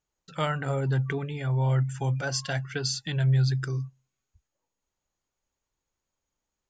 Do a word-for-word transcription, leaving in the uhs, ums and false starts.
Earned her the Tony Award for Best Actress in a Musical.